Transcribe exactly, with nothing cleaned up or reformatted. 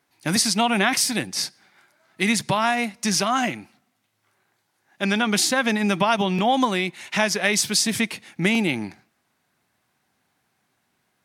Now, this is not an accident. It is by design. And the number seven in the Bible normally has a specific meaning.